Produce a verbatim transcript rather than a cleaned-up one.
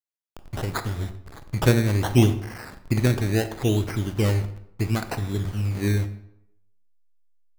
Okay, so I'm turning on his heel. He's going to walk forward through the door with Max and Linton in the